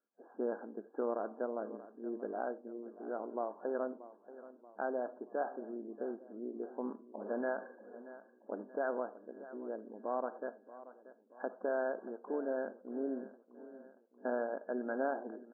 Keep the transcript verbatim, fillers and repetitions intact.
الشيخ الدكتور عبد الله يزيد العازمي جزاه الله خيرا على افتتاحه لبيته لكم ولنا وللدعوة السلفية المباركة، حتى يكون من المناهل